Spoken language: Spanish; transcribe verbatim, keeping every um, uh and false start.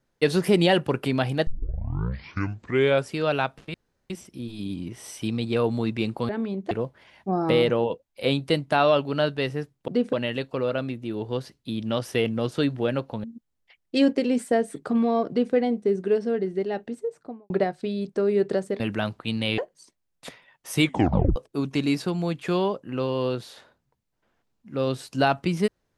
Y eso es genial porque imagínate, siempre ha sido a lápiz y sí me llevo muy bien con el herramienta. negro, Wow. pero he intentado algunas veces po- ponerle color a mis dibujos y no sé, no soy bueno con... ¿Y utilizas como diferentes grosores de lápices, como grafito y otras el blanco y negro. herramientas? Sí, co- utilizo mucho los, los lápices